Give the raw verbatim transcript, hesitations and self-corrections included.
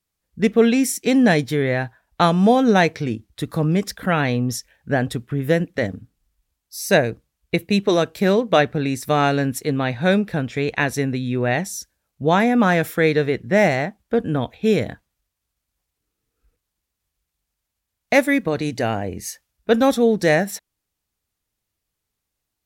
The police in Nigeria are more likely to commit crimes than to prevent them. So, if people are killed by police violence in my home country, as in the U S, why am I afraid of it there but not here? Everybody dies, but not all deaths